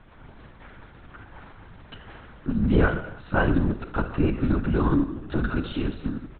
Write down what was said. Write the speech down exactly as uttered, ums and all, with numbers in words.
Сбер, салют, а ты влюблен, только честен?